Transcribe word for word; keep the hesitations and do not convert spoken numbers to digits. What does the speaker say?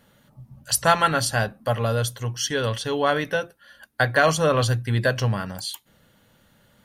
Està amenaçat per la destrucció del seu hàbitat a causa de les activitats humanes.